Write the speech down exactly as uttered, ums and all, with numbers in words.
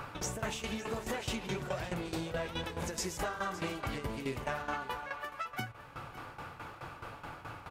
Strašidílko, strašidílko Emílek, chce si s vámi děti hrát.